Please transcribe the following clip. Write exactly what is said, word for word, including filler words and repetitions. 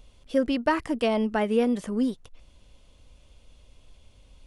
He'll be back again by the end of the week.